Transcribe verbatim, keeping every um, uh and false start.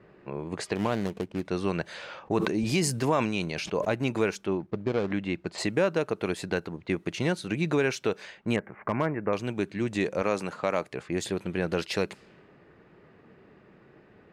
в экстремальные какие-то зоны. Вот есть два мнения, что одни говорят, что подбираю людей под себя, да, которые всегда тебе подчиняются, другие говорят, что нет, в команде должны быть люди разных характеров. Если вот, например, даже человек